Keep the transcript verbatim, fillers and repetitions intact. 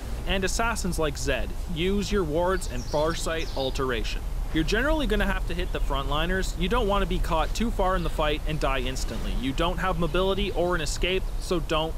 And assassins like Zed, use your wards and Farsight alteration. You're generally going to have to hit the frontliners. You don't want to be caught too far in the fight and die instantly. You don't have mobility or an escape, so don't